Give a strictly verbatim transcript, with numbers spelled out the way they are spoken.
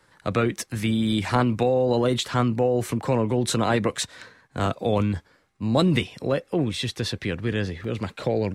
about the handball, alleged handball from Connor Goldson at Ibrox uh, on Monday. Let, oh, he's just disappeared. Where is he? Where's my caller